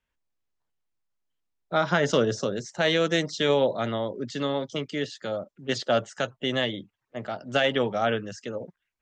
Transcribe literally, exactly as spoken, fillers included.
あ、はい、そうです、そうです。太陽電池を、あの、うちの研究室かでしか使っていない、なんか材料があるんですけど、